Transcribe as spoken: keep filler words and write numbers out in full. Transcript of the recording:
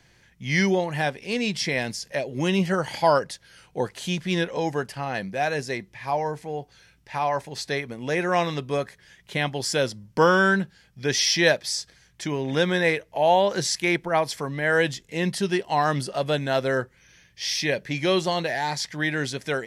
you won't have any chance at winning her heart or keeping it over time. That is a powerful, powerful statement. Later on in the book, Campbell says, burn the ships to eliminate all escape routes for marriage into the arms of another ship. He goes on to ask readers if there are